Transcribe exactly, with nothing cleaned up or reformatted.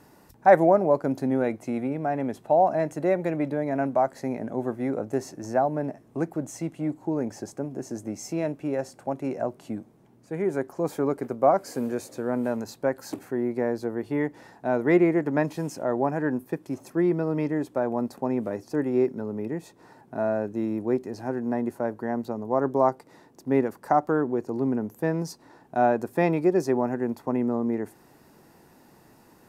Hi everyone, welcome to Newegg T V. My name is Paul, and today I'm going to be doing an unboxing and overview of this Zalman liquid C P U cooling system. This is the C N P S twenty L Q. So here's a closer look at the box, and just to run down the specs for you guys over here. Uh, the radiator dimensions are one hundred fifty-three millimeters by one hundred twenty by thirty-eight millimeters. Uh, the weight is one hundred ninety-five grams on the water block. It's made of copper with aluminum fins. Uh, the fan you get is a one hundred twenty millimeter